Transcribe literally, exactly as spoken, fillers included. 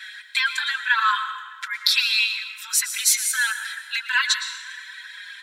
Tenta lembrar algo, porque você precisa lembrar de